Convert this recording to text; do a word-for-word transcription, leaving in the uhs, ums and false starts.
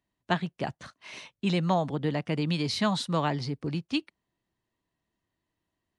Paris quatre. Il est membre de l'Académie des sciences morales et politiques,